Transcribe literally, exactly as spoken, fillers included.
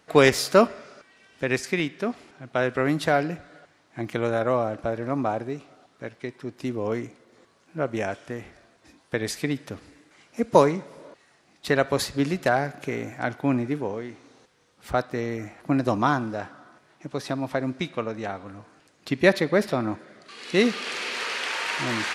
questo per iscritto al padre provinciale, anche lo darò al padre Lombardi, perché tutti voi lo abbiate per iscritto. E poi c'è la possibilità che alcuni di voi fate una domanda e possiamo fare un piccolo dialogo. Ci piace questo o no? Sì?